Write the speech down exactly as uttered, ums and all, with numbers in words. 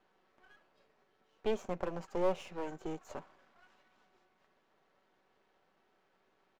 песня про настоящего индейца.